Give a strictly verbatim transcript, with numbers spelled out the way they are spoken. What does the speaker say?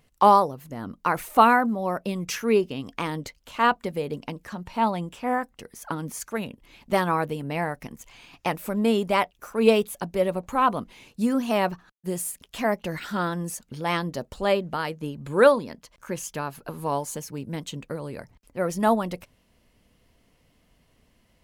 All of them are far more intriguing and captivating and compelling characters on screen than are the Americans. And for me, that creates a bit of a problem. You have this character, Hans Landa, played by the brilliant Christoph Waltz, as we mentioned earlier. There was no one to